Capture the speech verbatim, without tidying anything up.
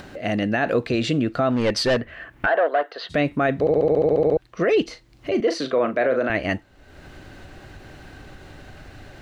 And in that occasion, you calmly had said, "I don't like to spank my boy." Great. Hey, this is going better than I anticipated.